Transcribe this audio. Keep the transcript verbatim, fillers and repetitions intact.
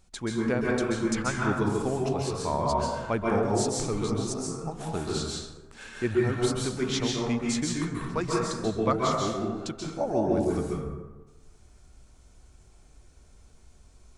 to endeavour to entangle the thoughtless heart by bold supposals and offers, in hopes that we shall be too complacent or bashful to quarrel with them.